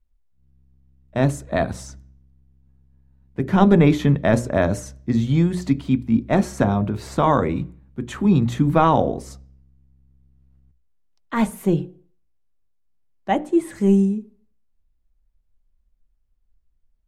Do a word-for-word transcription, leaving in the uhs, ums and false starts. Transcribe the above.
S S. The combination S S is used to keep the S sound of sorry between two vowels. Assez. Pâtisserie.